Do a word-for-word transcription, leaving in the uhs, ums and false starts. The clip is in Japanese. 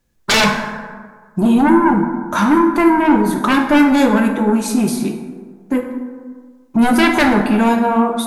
日本、簡単なんですよ。簡単で割と美味しいし。で、煮魚嫌いな